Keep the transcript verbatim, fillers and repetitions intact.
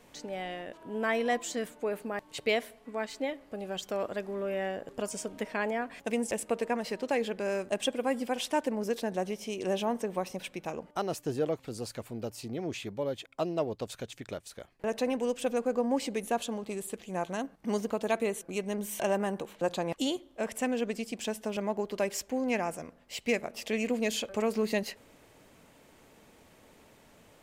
Najlepszy wpływ ma śpiew właśnie, ponieważ to reguluje proces oddychania. No więc spotykamy się tutaj, żeby przeprowadzić warsztaty muzyczne dla dzieci leżących właśnie w szpitalu. Anestezjolog, prezeska Fundacji Nie Musi Boleć, Anna Łotowska-Ćwiklewska. Leczenie bólu przewlekłego musi być zawsze multidyscyplinarne. Muzykoterapia jest jednym z elementów leczenia. I chcemy, żeby dzieci przez to, że mogą tutaj wspólnie razem śpiewać, czyli również porozluźniać